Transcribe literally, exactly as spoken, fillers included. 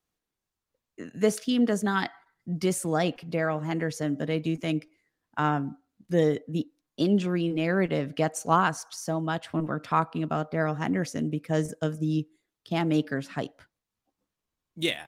this team does not dislike Darrell Henderson, but I do think um, the the injury narrative gets lost so much when we're talking about Darrell Henderson because of the Cam Akers hype. Yeah,